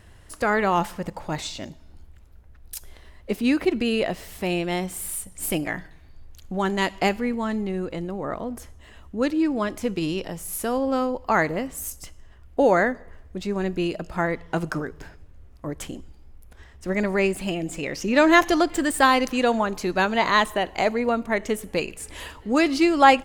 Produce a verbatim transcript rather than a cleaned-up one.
Start off with a question. If you could be a famous singer, one that everyone knew in the world, would you want to be a solo artist, or would you want to be a part of a group or a team? So we're going to raise hands here. So you don't have to look to the side if you don't want to, but I'm going to ask that everyone participates. Would you like